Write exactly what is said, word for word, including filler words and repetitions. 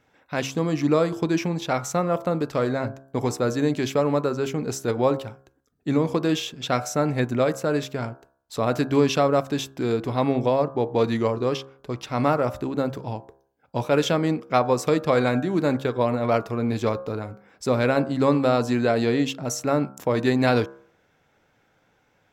هشتم ژولای خودشون شخصا رفتن به تایلند. نخست وزیر این کشور اومد ازشون استقبال کرد. ایلون خودش شخصا هدلایت سرش کرد. ساعت دو شب رفتش تو همون غار با بادیگارداش تا کمر رفته بودن تو آب. آخرش هم این غواصهای تایلندی بودن که غارنوردها رو نجات دادن. ظاهرا ایلون و زیردریاییش اصلا فایده‌ای نداشت.